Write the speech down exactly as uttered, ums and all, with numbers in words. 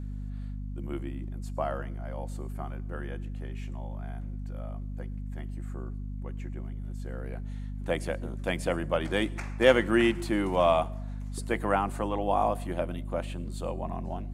the movie inspiring. I also found it very educational, and um, thank, thank you for what you're doing in this area. Thanks, thanks everybody. They, they have agreed to uh, stick around for a little while if you have any questions uh, one-on-one.